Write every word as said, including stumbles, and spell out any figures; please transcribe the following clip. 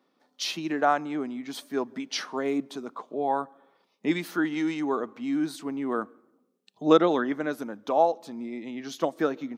cheated on you and you just feel betrayed to the core. Maybe for you, you were abused when you were little or even as an adult, and you, and you just don't feel like you can